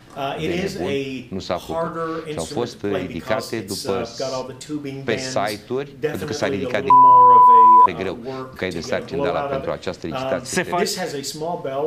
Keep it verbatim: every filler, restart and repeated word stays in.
Nu s-a făcut. Și au fost ridicate după pe site-uri, pentru că s-a ridicat de, de greu. Cai de sarcini de ala pentru această licitație.